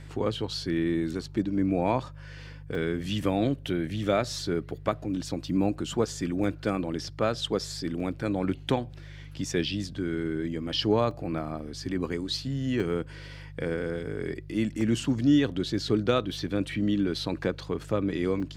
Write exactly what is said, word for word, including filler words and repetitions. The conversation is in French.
fois sur ces aspects de mémoire euh, vivante, vivace, pour pas qu'on ait le sentiment que soit c'est lointain dans l'espace, soit c'est lointain dans le temps, qu'il s'agisse de Yom HaShoah qu'on a célébré aussi, euh, euh, et, et le souvenir de ces soldats, de ces vingt-huit mille cent quatre femmes et hommes qui